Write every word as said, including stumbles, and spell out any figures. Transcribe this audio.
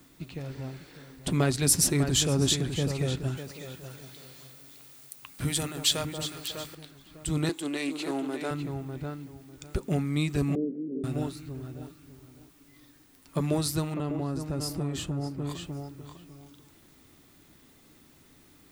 تو مجلس سید الشهدا شرکت کردن. پوی جان امشب دونه دونه ای که اومدن به امید مزد اومدن و مزدمون هم ما از دستای شما میخوایم.